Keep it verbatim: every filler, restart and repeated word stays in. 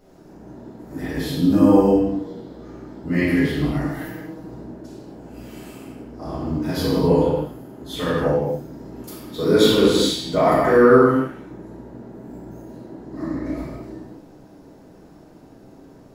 There's no maker's mark. Um, that's a little circle. So this was Doctor